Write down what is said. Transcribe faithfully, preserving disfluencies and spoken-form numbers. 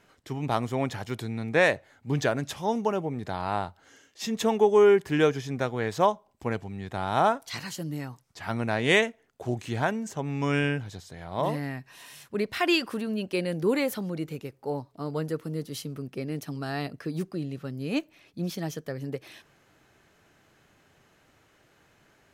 두 분 방송은 자주 듣는데 문자는 처음 보내봅니다. 신청곡을 들려주신다고 해서 보내봅니다. 잘하셨네요. 장은아의 고귀한 선물 하셨어요. 네, 우리 팔이구육 님께는 노래 선물이 되겠고 어, 먼저 보내주신 분께는 정말 그 육구일이 번님 임신하셨다고 하셨는데